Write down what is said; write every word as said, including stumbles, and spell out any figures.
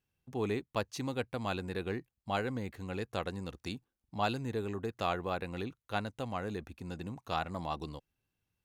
പോലെ പശ്ചിമഘട്ട മലനിരകൾ മഴമേഘങ്ങളെ തടഞ്ഞുനിർത്തി മലനിരകളുടെ താഴ്വാരങ്ങളിൽ കനത്ത മഴ ലഭിക്കുന്നതിനും കാരണമാകുന്നു.